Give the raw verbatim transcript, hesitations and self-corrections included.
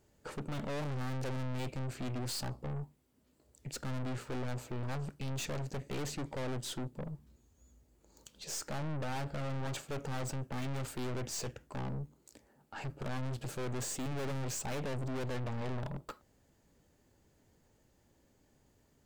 with my own hands I will make and feed you supper. It's gonna be full of love, in short, with the taste you call it super. Just come back and watch for a thousand times your favorite sitcom. I promise before this scene we're gonna recite every other dialogue.